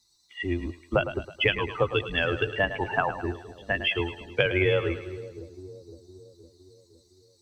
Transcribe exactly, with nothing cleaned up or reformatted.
to let the general public know that dental health is essential very early.